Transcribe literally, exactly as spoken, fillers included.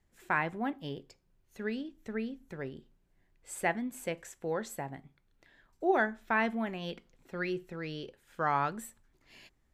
five one eight, three three three, seven six four seven or five one eight, three three, FROGS.